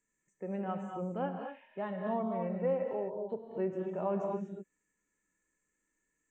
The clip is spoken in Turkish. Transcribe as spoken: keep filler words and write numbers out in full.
sistemin aslında yani normalinde o toplayıcılık, avcılık